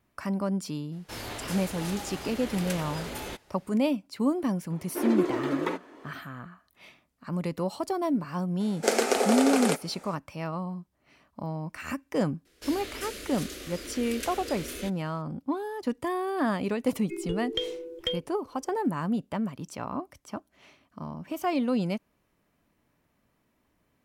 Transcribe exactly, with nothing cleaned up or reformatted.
간 건지 잠에서 일찍 깨게 되네요. 덕분에 좋은 방송 듣습니다. 아하, 아무래도 허전한 마음이 분명히 있으실 것 같아요. 어, 가끔, 정말 가끔 며칠 떨어져 있으면 와 좋다 이럴 때도 있지만 그래도 허전한 마음이 있단 말이죠. 그쵸? 어, 회사 일로 인해